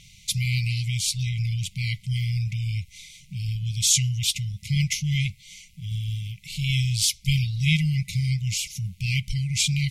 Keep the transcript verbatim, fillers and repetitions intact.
This man obviously, you know, his background uh, uh, with his service to our country. Uh, he has been a leader in Congress for bipartisan